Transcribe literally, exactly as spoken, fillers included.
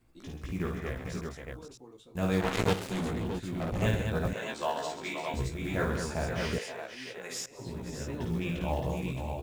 to Peter Harris. Now they were able to abandon Harris. Harris had a ship, and they sailed to meet all